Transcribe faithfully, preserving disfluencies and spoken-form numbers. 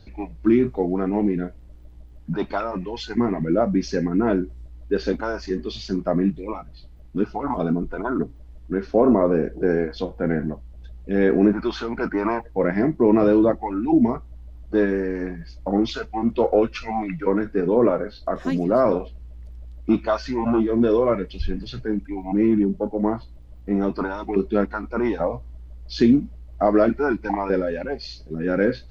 cumplir con una nómina de cada dos semanas, ¿verdad? Bisemanal, de cerca de ciento sesenta mil dólares. No hay forma de mantenerlo, no hay forma de, de sostenerlo. Eh, una institución que tiene, por ejemplo, una deuda con Luma de once punto ocho millones de dólares acumulados y casi un millón de dólares, ochocientos setenta y un mil y un poco más en Autoridad de Productos y Alcantarillado, sin hablarte del tema del I R S. El I R S